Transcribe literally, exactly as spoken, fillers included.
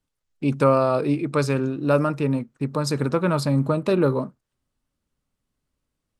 y, toda, y, y pues él las mantiene tipo en secreto que no se den cuenta y luego